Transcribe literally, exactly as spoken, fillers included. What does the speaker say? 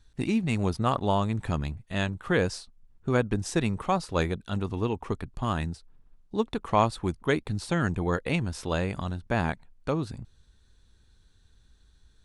The evening was not long in coming, and Chris, who had been sitting cross-legged under the little crooked pines, looked across with great concern to where Amos lay on his back, dozing.